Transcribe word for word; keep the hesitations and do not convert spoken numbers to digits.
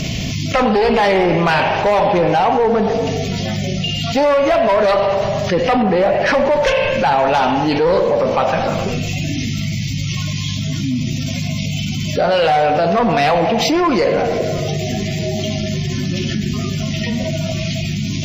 Trong địa này mà còn phiền não vô minh, chưa giác ngộ được thì tâm địa không có cách nào làm gì được một thành Phật hết. Cho nên là người ta nói mẹo một chút xíu vậy đó.